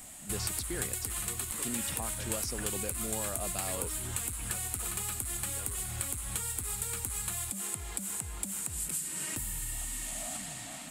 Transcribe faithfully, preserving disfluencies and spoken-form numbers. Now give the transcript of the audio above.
this experience. Can you talk to us a little bit more about